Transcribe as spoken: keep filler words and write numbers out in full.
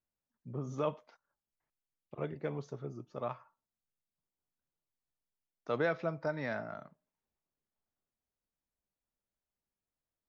بالظبط. الراجل كان مستفز بصراحة. طب ايه افلام تانية؟